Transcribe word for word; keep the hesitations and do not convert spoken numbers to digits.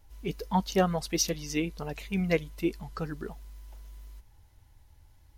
est entièrement spécialisé dans la criminalité en col blanc.